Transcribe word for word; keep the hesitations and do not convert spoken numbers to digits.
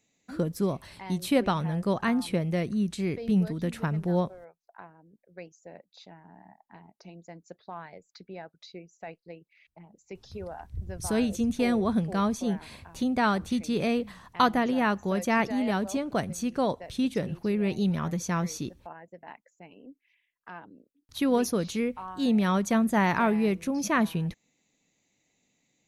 合作，以确保能够安全地抑制病毒的传播。所以今天我很高兴听到 T G A 澳大利亚国家医疗监管机构批准辉瑞疫苗的消息。据我所知，疫苗将在二月中下旬